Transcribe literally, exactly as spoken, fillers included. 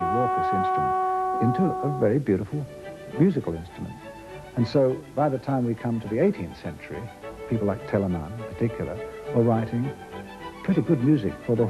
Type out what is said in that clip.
raucous instrument into a very beautiful musical instrument. And so by the time we come to the eighteenth century, people like Telemann in particular are writing pretty good music for the